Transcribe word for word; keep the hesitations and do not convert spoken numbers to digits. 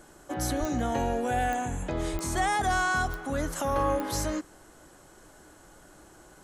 to nowhere, set up with hopes and